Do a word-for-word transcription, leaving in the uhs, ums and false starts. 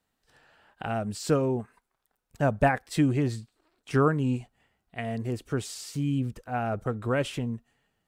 Um, so uh, back to his journey and his perceived uh, progression